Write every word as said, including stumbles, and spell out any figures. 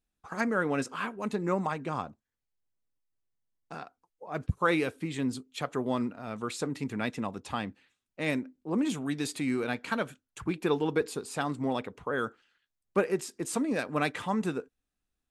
primary one is I want to know my God. Uh, I pray Ephesians chapter one, uh, verse seventeen through nineteen all the time. And let me just read this to you. And I kind of tweaked it a little bit so it sounds more like a prayer. But it's it's something that when I come to the